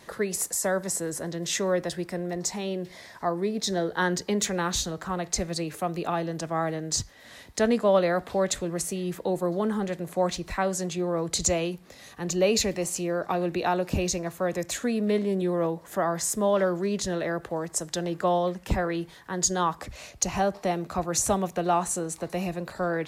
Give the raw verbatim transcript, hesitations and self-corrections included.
increase services and ensure that we can maintain our regional and international connectivity from the island of Ireland. Donegal Airport will receive over one hundred forty thousand euro today, and later this year I will be allocating a further three million euro for our smaller regional airports of Donegal, Kerry and Knock to help them cover some of the losses that they have incurred